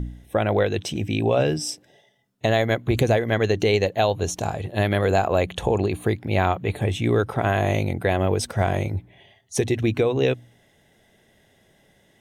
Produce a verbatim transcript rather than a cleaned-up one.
in front of where the T V was. And I remember, because I remember the day that Elvis died. And I remember that like totally freaked me out because you were crying and Grandma was crying. So did we go live?